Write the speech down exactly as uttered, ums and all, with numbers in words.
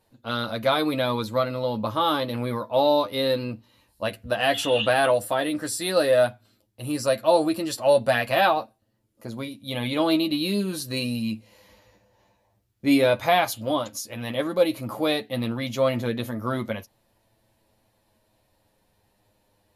uh, a guy we know was running a little behind, and we were all in like the actual battle fighting Cresselia, and he's like, oh, we can just all back out, because we, you know, you only need to use the the uh, pass once, and then everybody can quit and then rejoin into a different group, and it's